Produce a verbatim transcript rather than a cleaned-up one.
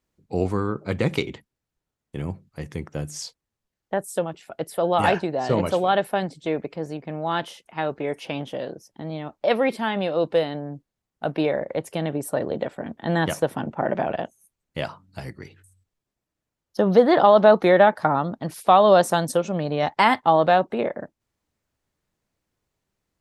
over a decade. You know, I think that's that's so much fun. It's a lot. Yeah, I do that. So it's a lot fun. of fun to do because you can watch how a beer changes, and you know, every time you open a beer, it's going to be slightly different, and that's yeah. the fun part about it. Yeah, I agree. So visit all about beer dot com and follow us on social media at All About Beer.